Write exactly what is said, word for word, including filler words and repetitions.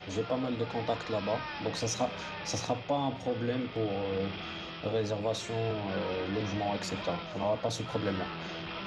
J'ai pas mal de contacts là-bas, donc ça sera, ça sera pas un problème pour euh, réservation, euh, logement, et cetera. On n'aura pas ce problème-là.